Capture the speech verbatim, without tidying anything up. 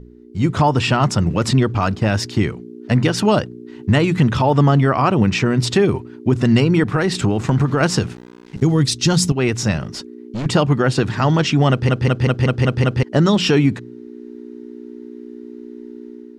You call the shots on what's in your podcast queue. And guess what? Now you can call them on your auto insurance too with the Name Your Price tool from Progressive. It works just the way it sounds. You tell Progressive how much you want to pay, pay, pay, pay, pay, pay, pay, and they'll show you.